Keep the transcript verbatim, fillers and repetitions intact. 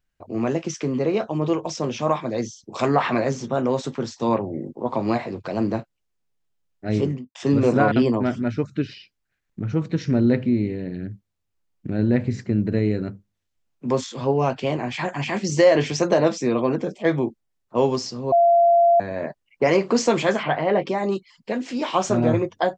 وملاك اسكندريه هم دول اصلا اللي شهروا احمد عز وخلوا احمد عز بقى اللي هو سوبر ستار ورقم واحد والكلام ده. ايوه. فيلم فيلم بس لا، الرهينه ما, وف... ما شفتش ما شفتش ملاكي ملاكي اسكندرية ده. بص هو كان، انا مش عارف، انا مش عارف ازاي، انا مش مصدق نفسي رغم ان انت بتحبه. هو بص هو يعني القصه مش عايز احرقها لك يعني. كان في حصل اه. جريمه قتل